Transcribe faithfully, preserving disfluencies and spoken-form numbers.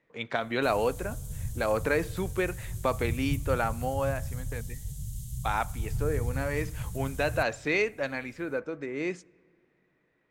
En cambio la otra, la otra es súper papelito, la moda, ¿sí me entiendes? Papi, esto de una vez, un dataset, analice los datos de esto.